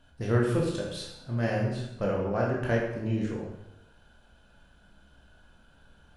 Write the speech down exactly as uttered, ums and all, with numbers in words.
They heard footsteps, a man's, but of a lighter type than usual.